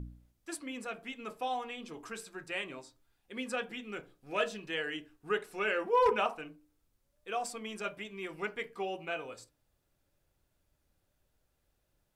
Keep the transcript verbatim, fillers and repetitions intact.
This means I've beaten the fallen angel, Christopher Daniels. It means I've beaten the legendary Ric Flair. Woo, nothing. It also means I've beaten the Olympic gold medalist.